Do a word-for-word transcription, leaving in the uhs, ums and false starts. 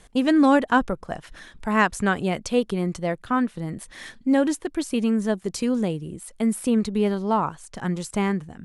Even Lord Uppercliff, perhaps not yet taken into their confidence, noticed the proceedings of the two ladies, and seemed to be at a loss to understand them.